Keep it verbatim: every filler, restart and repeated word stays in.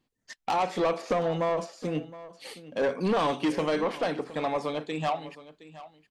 Ah, tilápia e salmão, nossa, sim. É, não, aqui você vai gostar, então, porque na Amazônia tem realmente